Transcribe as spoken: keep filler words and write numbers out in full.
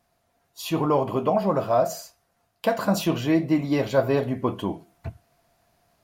Sur l'ordre d'Enjolras, quatre insurgés délièrent Javert du poteau.